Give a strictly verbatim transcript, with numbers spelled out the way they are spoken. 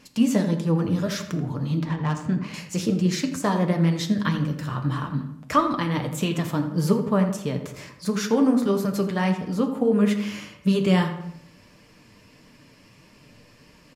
dieser Region ihre Spuren hinterlassen, sich in die Schicksale der Menschen eingegraben haben. Kaum einer erzählt davon so pointiert, so schonungslos und zugleich so komisch wie der